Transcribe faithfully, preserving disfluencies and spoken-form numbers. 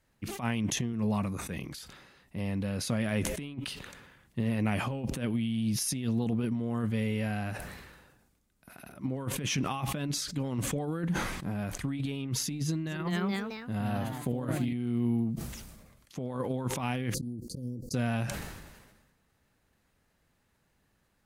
fine tune a lot of the things. And uh, so I, I think, and I hope that we see a little bit more of a uh, uh, more efficient offense going forward. Uh, three game season now, no, no. Uh, four if you, four or five if you can't. Uh,